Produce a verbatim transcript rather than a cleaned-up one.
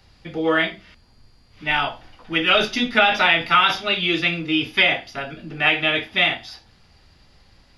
boring. Now, with those two cuts, I am constantly using the F I M S, the magnetic F I M S.